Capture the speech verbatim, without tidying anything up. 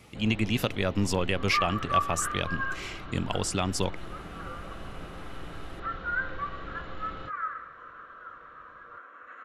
Ihnen geliefert werden soll der Bestand erfasst werden. Im Ausland sorgt